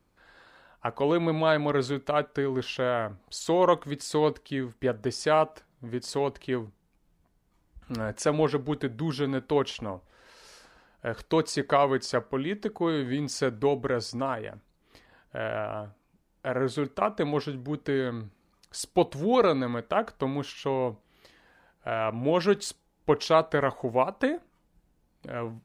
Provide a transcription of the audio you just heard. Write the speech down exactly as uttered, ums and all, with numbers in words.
А коли ми маємо результати лише сорок відсотків, п'ятдесят відсотків, це може бути дуже неточно. Хто цікавиться політикою, він це добре знає. Результати можуть бути спотвореними, так? Тому що можуть почати рахувати